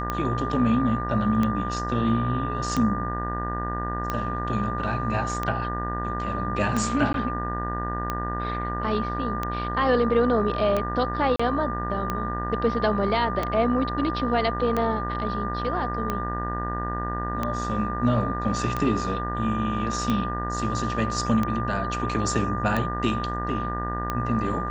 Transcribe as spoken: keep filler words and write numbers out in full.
Kyoto também, né? Tá na minha lista e, assim, sério, eu tô indo pra gastar. Eu quero gastar. Aí sim. Ah, eu lembrei o nome. É Tokayama Dama. Depois você dá uma olhada. É muito bonitinho. Vale a pena a gente ir lá também. Nossa, não, com certeza. E, assim, se você tiver disponibilidade, porque você vai ter que ter, entendeu?